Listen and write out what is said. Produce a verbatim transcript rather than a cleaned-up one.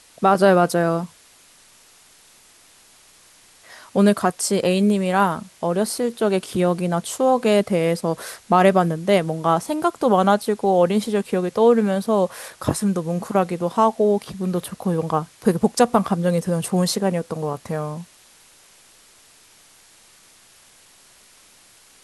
맞아요, 맞아요. 오늘 같이 A님이랑 어렸을 적의 기억이나 추억에 대해서 말해봤는데 뭔가 생각도 많아지고 어린 시절 기억이 떠오르면서 가슴도 뭉클하기도 하고 기분도 좋고 뭔가 되게 복잡한 감정이 드는 좋은 시간이었던 것 같아요.